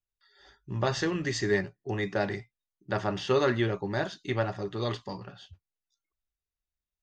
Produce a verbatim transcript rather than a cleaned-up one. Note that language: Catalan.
Va ser un dissident, unitari, defensor del lliure comerç i benefactor dels pobres.